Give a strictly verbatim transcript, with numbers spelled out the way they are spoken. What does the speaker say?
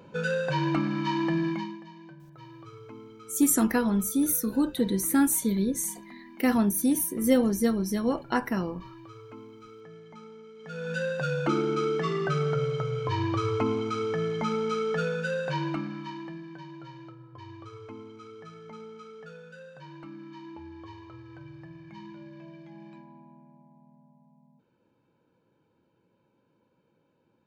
six cent quarante-six route de Saint-Cyrus, quarante-six zéro zéro zéro à Cahors.